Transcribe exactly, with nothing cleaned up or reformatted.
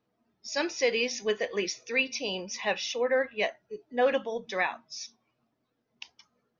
Some cities with at least three teams have shorter yet notable droughts.